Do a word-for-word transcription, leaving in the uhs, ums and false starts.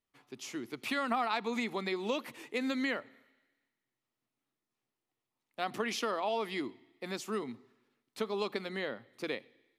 the truth. The pure in heart, I believe, when they look in the mirror, and I'm pretty sure all of you in this room took a look in the mirror today.